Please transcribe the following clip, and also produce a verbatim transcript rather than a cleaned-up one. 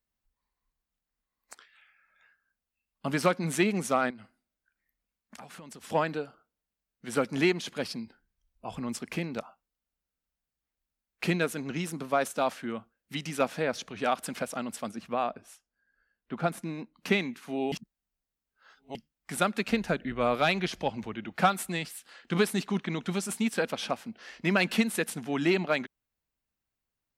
Und wir sollten ein Segen sein, auch für unsere Freunde. Wir sollten Leben sprechen, auch in unsere Kinder. Kinder sind ein Riesenbeweis dafür, wie dieser Vers, Sprüche achtzehn, Vers einundzwanzig, wahr ist. Du kannst ein Kind, wo die gesamte Kindheit über reingesprochen wurde, du kannst nichts, du bist nicht gut genug, du wirst es nie zu etwas schaffen. Nimm ein Kind setzen, wo Leben reingesprochen